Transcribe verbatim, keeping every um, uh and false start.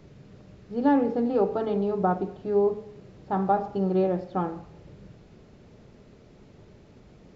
Zillah recently opened a new Barbecue Sambal Sting Ray restaurant